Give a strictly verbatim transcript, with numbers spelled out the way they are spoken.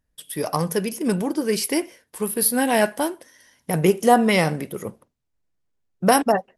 tutuyor. Anlatabildim mi? Burada da işte profesyonel hayattan ya beklenmeyen bir durum. Ben